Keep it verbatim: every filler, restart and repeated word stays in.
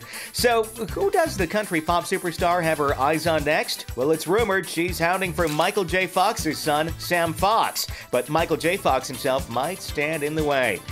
So, who does the country pop superstar have her eyes on next? Well, it's rumored she's hounding for Michael J. Fox's son, Sam Fox. But Michael J. Fox himself might stand in the way.